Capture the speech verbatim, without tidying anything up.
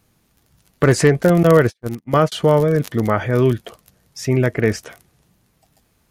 Presentan una versión más suave del plumaje adulto, sin la cresta.